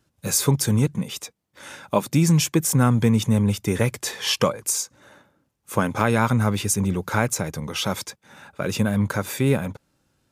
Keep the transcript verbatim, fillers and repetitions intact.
Es funktioniert nicht. Auf diesen Spitznamen bin ich nämlich direkt stolz. Vor ein paar Jahren habe ich es in die Lokalzeitung geschafft, weil ich in einem Café ein